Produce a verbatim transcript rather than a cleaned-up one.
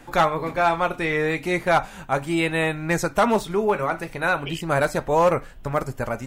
Con cada martes de queja aquí en, en eso estamos. Lu, bueno, antes que nada, muchísimas gracias por tomarte este ratito